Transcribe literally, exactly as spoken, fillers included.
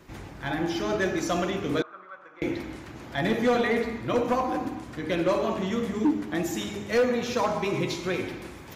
and I'm sure there'll be somebody to welcome you at the gate. And if you're late, no problem. You can log on to YouTube and see every shot being hit straight.